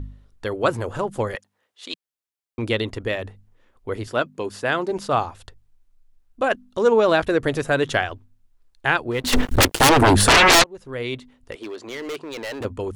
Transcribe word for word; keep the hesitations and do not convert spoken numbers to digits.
There was no help for it. She couldn't get into bed, where he slept both sound and soft. But a little while after, the princess had a child, at which the king grew so wild with rage that he was near making an end of both